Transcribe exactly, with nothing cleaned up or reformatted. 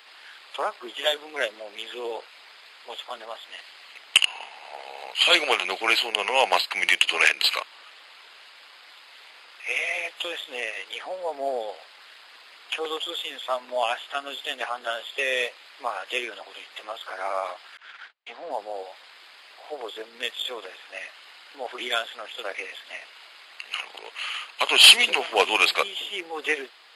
トラックいちだいぶんぐらいもう水を持ち込んでますね。最後まで残れそうなのはマスコミで言うとどの辺ですか？えーっとですね、日本はもう共同通信さんも明日の時点で判断して、まあ、出るようなこと言ってますから、日本はもうほぼ全滅状態ですね。もうフリーランスの人だけですね。なるほど。あと市民の方はどうですか？ ピーシー も出る